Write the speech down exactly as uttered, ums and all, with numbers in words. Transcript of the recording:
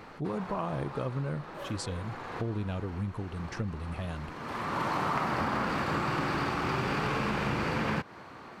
"Goodbye, Governor," she said, holding out a wrinkled and trembling hand.